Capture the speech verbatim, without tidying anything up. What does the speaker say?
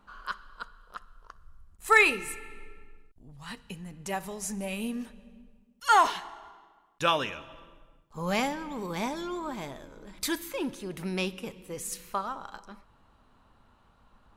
Freeze! What in the devil's name? Ugh! Dahlia. Well, well, well. To think you'd make it this far.